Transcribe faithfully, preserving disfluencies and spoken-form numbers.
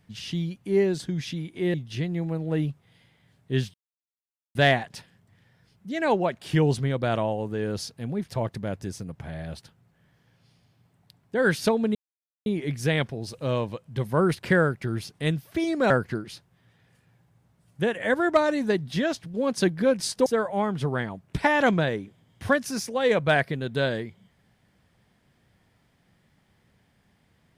She is who she is. Genuinely is that. You know what kills me about all of this, and we've talked about this in the past. There are so many examples of diverse characters and female characters that everybody that just wants a good story their arms around. Padme, Princess Leia back in the day.